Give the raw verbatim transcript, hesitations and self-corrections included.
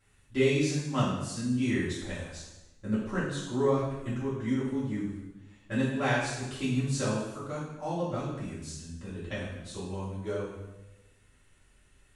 Days and months and years passed, and the prince grew up into a beautiful youth, and at last the king himself forgot all about the incident that had happened so long ago.